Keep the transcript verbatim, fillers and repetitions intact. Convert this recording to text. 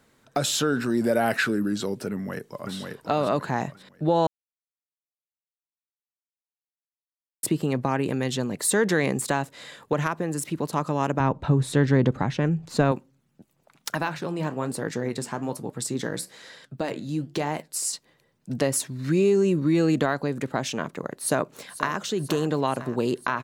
a surgery that actually resulted in weight loss. Weight loss oh, okay. Weight loss. Well, speaking of body image and like surgery and stuff, what happens is people talk a lot about post-surgery depression. So I've actually only had one surgery, just had multiple procedures, but you get this really, really dark wave of depression afterwards. So I actually gained a lot of weight after